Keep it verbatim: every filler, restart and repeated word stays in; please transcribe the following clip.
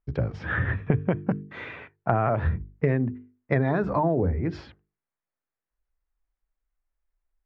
It does. uh, and and as always,